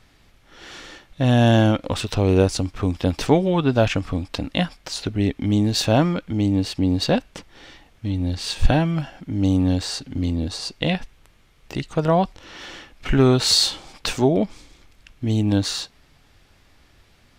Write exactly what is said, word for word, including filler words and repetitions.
Eh, och så tar vi det som punkten två och det där som punkten ett. Så det blir minus fem minus minus ett. Minus fem minus minus ett i kvadrat. Plus två minus